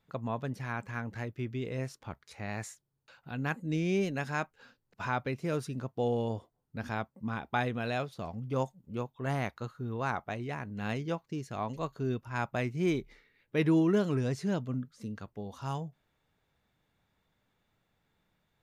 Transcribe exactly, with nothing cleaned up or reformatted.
กับหมอบัญชาทางไทย พี บี เอส Podcast นัดนี้นะครับพาไปเที่ยวสิงคโปร์นะครับมาไปมาแล้วสองยกยกแรกก็คือว่าไปย่านไหนยกที่สองก็คือพาไปที่ไปดูเรื่องเหลือเชื่อบนสิงคโปร์เขา